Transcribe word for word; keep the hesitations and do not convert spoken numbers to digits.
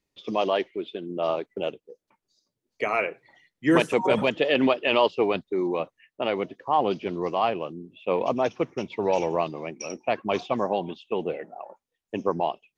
of my life was in uh, Connecticut. Got it. Your went to, I went to and went and also went to. Uh, then I went to college in Rhode Island. So uh, my footprints are all around New England. In fact, my summer home is still there now in Vermont.